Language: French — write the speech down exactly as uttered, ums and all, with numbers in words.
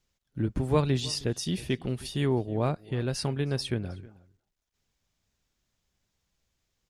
Le pouvoir législatif est confié au roi et à l'Assemblée nationale.